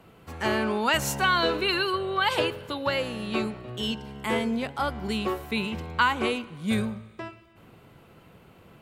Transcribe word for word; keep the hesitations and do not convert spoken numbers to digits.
And west of you, I hate the way you eat, and your ugly feet, I hate you.